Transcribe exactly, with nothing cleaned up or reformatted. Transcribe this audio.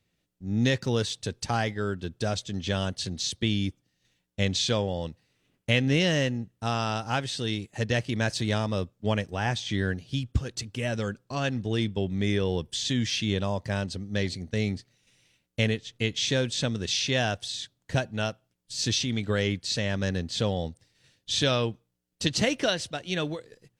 Nicholas to Tiger to Dustin Johnson, Spieth, and so on. And then, uh, obviously, Hideki Matsuyama won it last year, and he put together an unbelievable meal of sushi and all kinds of amazing things. And it, it showed some of the chefs cutting up sashimi-grade salmon and so on. So to take us, but you know, we're,